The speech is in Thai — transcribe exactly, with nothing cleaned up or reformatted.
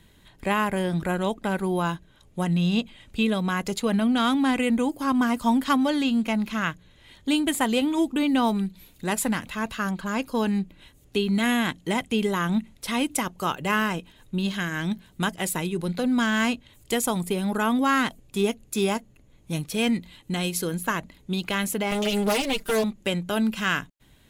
ร่าเริงระรกระรัววันนี้พี่เรามาจะชวนน้องๆมาเรียนรู้ความหมายของคำว่าลิงกันค่ะลิงเป็นสัตว์เลี้ยงลูกด้วยนมลักษณะท่าทางคล้ายคนตีนหน้าและตีนหลังใช้จับเกาะได้มีหางมักอาศัยอยู่บนต้นไม้จะส่งเสียงร้องว่าเจี๊ยกเจี๊ยกอย่างเช่นในสวนสัตว์มีการแสดงลิงไว้ในกรงเป็นต้นค่ะ